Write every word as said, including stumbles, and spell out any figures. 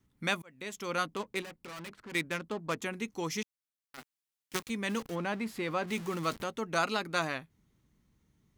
ਮੈਂ ਵੱਡੇ ਸਟੋਰਾਂ ਤੋਂ ਇਲੈਕਟ੍ਰੌਨਿਕਸ ਖ਼ਰੀਦਣ ਤੋਂ ਬਚਣ ਦੀ ਕੋਸ਼ਿਸ਼ ਕਰਦਾ ਹਾਂ ਕਿਉਂਕਿ ਮੈਨੂੰ ਉਨ੍ਹਾਂ ਦੀ ਸੇਵਾ ਦੀ ਗੁਣਵੱਤਾ ਤੋਂ ਡਰ ਲੱਗਦਾ ਹੈ।